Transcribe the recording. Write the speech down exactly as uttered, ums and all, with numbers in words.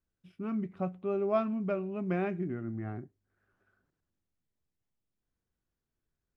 açısından bir katkıları var mı? Ben onu merak ediyorum yani.